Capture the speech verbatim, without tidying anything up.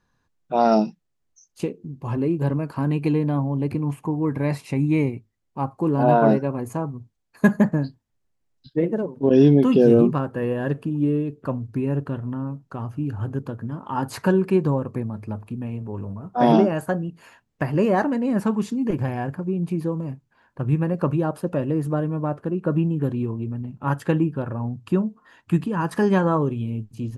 हाँ। चे- भले ही घर में खाने के लिए ना हो, लेकिन उसको वो ड्रेस चाहिए, आपको लाना हाँ पड़ेगा भाई साहब। देख रहे हो। वही मैं तो कह रहा यही हूँ। बात है यार कि ये कंपेयर करना काफी हद तक ना आजकल के दौर पे, मतलब कि मैं ये बोलूंगा, पहले हाँ ऐसा नहीं। पहले यार मैंने ऐसा कुछ नहीं देखा यार कभी इन चीजों में। तभी मैंने कभी आपसे पहले इस बारे में बात करी, कभी नहीं करी होगी मैंने, आजकल ही कर रहा हूँ। क्यों? क्योंकि आजकल ज्यादा हो रही है ये चीजें।